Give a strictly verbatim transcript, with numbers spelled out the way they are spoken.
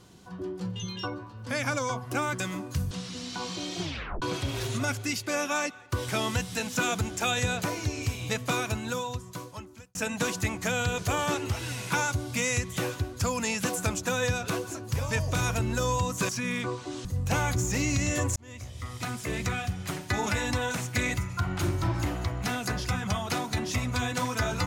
Hey, hallo, Tag. Mach dich bereit, komm mit ins Abenteuer. Wir fahren los und flitzen durch den Körper. Ab geht's, Toni sitzt am Steuer. Wir fahren los, Taxi, Taxi ins mich, ganz egal, wohin es geht. Nasenschleimhaut, Augen, Schienbein oder Lunge.